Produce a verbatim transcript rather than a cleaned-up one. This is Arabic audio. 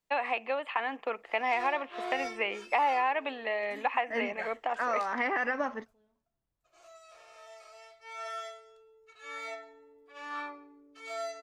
هيتجوز حنان ترك، كان هيهرب الفستان ازاي؟ آه، هيهرب اللوحة ازاي؟ انا جاوبت على السؤال. اه هيهربها في